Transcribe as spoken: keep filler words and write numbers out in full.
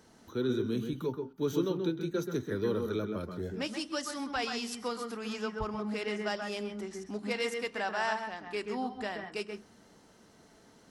Mujeres de México, pues son auténticas tejedoras de la patria. México es un país construido por mujeres valientes, mujeres que trabajan, que educan, que...